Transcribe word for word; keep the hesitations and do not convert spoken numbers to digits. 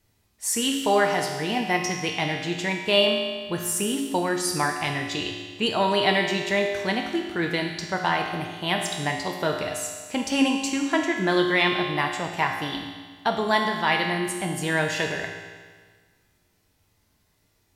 C four has reinvented the energy drink game with C four Smart Energy, the only energy drink clinically proven to provide enhanced mental focus, containing two hundred milligrams of natural caffeine, a blend of vitamins, and zero sugar.